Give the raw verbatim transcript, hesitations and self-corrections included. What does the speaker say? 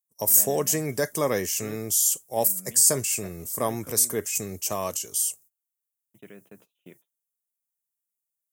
of forging declarations of exemption from prescription charges.